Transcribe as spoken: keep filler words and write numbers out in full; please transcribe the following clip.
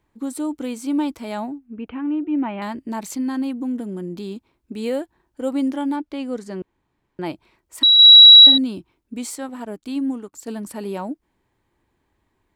जिगुजौ ब्रैजि मायथाइयाव, बिथांनि बिमाया नारसिन्नानै बुंदोंमोन दि बियो रबिन्द्रनाथ टैग'रजों गायसनजानाय सा लन्दननि बिश्व भारती मुलुग सोलोंसालियाव